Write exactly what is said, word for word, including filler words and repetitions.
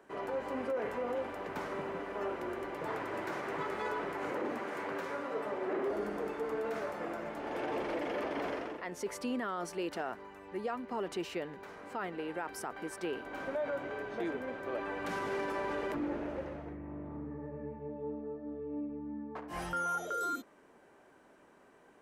And sixteen hours later, the young politician finally wraps up his day.